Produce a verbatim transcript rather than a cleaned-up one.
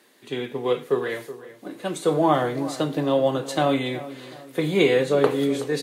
Do the work for real. When it comes to wiring, that's something I want to tell you. For years I've used this